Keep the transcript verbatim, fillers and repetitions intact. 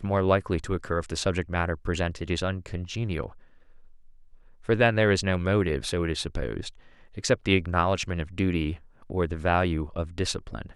more likely to occur if the subject matter presented is uncongenial. For then there is no motive, so it is supposed, except the acknowledgment of duty or the value of discipline.